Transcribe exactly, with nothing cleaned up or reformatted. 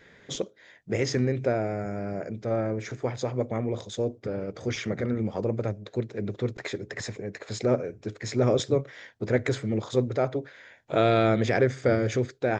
بحيث ان انت انت بتشوف واحد صاحبك معاه ملخصات، آه، تخش مكان المحاضرات بتاعت الدكتور الدكتور تكشف تكسف تكفس لها تفكس لها اصلا، وتركز في الملخصات بتاعته. آه، مش عارف، آه، شفت